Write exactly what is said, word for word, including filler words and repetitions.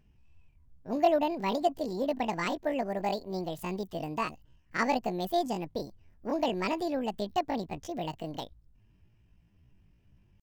உங்களுடன் வணிகத்தில் ஈடுபட வாய்ப்புள்ள ஒருவரை நீங்கள் சந்தித்திருந்தால் அவருக்கு மெசேஜ் அனுப்பி உங்கள் மனதில் உள்ள திட்டப்பணி பற்றி விளக்குங்கள்.